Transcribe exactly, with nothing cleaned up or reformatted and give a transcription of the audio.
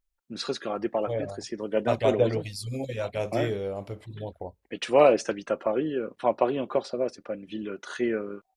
Ne serait-ce que regarder par la Ouais, fenêtre, essayer de regarder à un peu à regarder à l'horizon. l'horizon et à regarder Ouais. euh, un peu plus loin, quoi. Mais tu vois, si t'habites à Paris, euh, enfin à Paris encore, ça va, c'est pas une ville très, euh,